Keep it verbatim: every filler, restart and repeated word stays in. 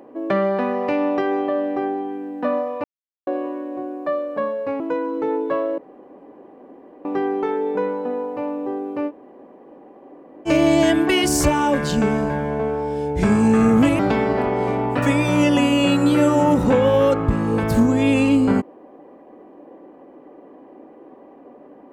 Beside you, hearing, feeling your heartbeat.